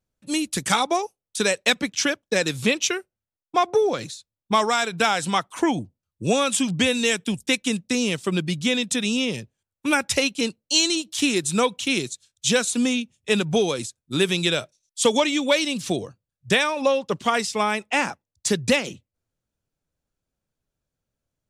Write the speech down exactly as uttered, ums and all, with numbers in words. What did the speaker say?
Me to Cabo, to that epic trip, that adventure? My boys, my ride or dies, my crew, ones who've been there through thick and thin from the beginning to the end. I'm not taking any kids, no kids, just me and the boys living it up. So what are you waiting for? Download the Priceline app today.